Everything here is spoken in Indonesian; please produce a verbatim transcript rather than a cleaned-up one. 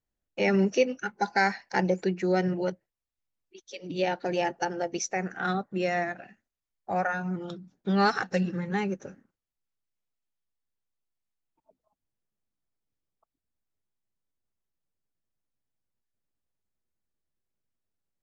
Ya mungkin apakah ada tujuan buat bikin dia kelihatan lebih stand out biar orang ngeh atau gimana gitu.